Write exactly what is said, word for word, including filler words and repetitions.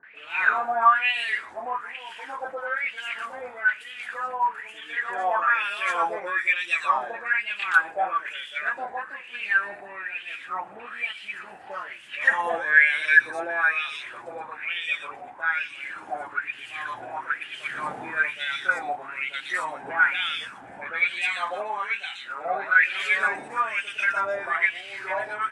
Vamos a ver cómo, cómo que tú le dices a la familia, así yo, como ¿cómo que le llamamos? ¿Cómo que le llamamos? ¿Cuánto cuánto tiene los media chicos por ahí? No, como le como familia, por invitarme, como participamos, como participamos aquí de lo que hacemos, comunicación, ya. Porque se llama Boba, ¿verdad? Boba, y no viene a un juego, se trata de